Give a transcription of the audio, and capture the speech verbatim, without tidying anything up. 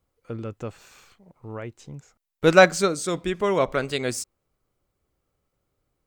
a lot of writings. But like, so so people who are planting a